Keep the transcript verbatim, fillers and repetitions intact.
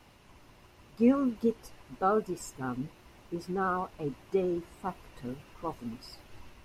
Gilgit-Baltistan is now a "de facto" province.